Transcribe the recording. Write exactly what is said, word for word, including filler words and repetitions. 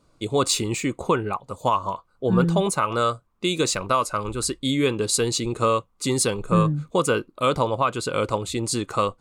或情绪困扰的话哈，我们通常呢、嗯、第一个想到常常就是医院的身心科、精神科、嗯、或者儿童的话就是儿童心智科。